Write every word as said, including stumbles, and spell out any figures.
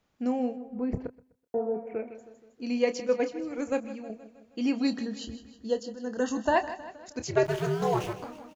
Ну, быстро успокаиваться. Или я тебя возьму и разобью. Или выключи. Я тебя награжу так, что тебя даже ножик